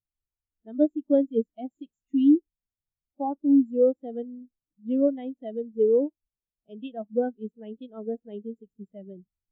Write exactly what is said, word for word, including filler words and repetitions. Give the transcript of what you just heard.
Number sequence is S six three four two zero seven zero nine seven zero and date of birth is nineteenth August nineteen sixty-seven.